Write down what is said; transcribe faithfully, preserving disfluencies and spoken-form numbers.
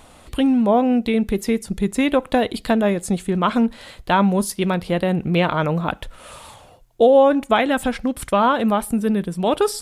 bringen morgen den P C zum P C-Doktor, ich kann da jetzt nicht viel machen, da muss jemand her, der mehr Ahnung hat. Und weil er verschnupft war, im wahrsten Sinne des Wortes,